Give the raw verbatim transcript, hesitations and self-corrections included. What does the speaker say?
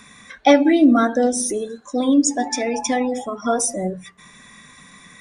Every mother seal claims a territory for herself.